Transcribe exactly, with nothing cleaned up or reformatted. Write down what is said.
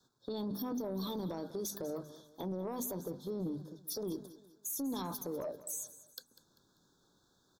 He encountered Hannibal Gisco and the rest of the Vimy fleet soon afterwards.